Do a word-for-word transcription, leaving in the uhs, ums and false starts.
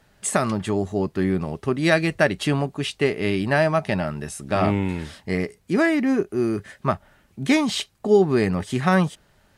さんの情報というのを取り上げたり注目していないわけなんですが、うんえー、いわゆる、まあ、現執行部への批判